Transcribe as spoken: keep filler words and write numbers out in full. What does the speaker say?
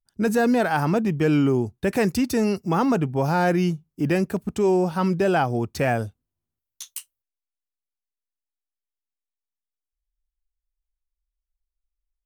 na Jami'ar Ahmadu Bello ta kan titin Muhammadu Buhari idan ka fito Hamdala Hotel.